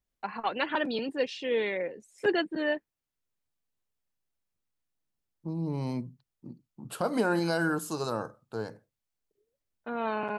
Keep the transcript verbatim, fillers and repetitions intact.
啊，好，那他的名字是四个字。嗯，全名儿应该是四个字儿，对。嗯、